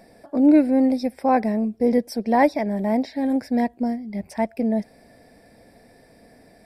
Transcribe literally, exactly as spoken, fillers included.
Der ungewöhnliche Vorgang bildet zugleich ein Alleinstellungsmerkmal in der zeitgenössischen